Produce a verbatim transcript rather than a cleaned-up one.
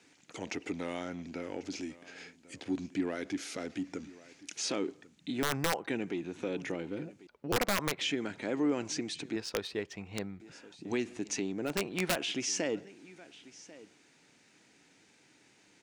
entrepreneur, and uh, obviously it wouldn't be right if I beat them. So you're not going to be the third driver. What about Mick Schumacher? Everyone seems to be associating him with the team, and I think you've actually said